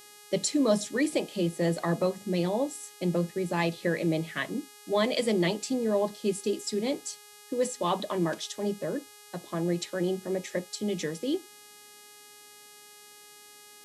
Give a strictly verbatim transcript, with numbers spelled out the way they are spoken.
The two most recent cases are both males and both reside here in Manhattan. One is a nineteen-year-old K-State student who was swabbed on March twenty-third upon returning from a trip to New Jersey.